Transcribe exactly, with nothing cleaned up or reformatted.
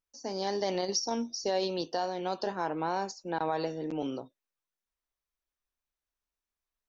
Esta señal de Nelson se ha imitado en otras armadas navales del mundo.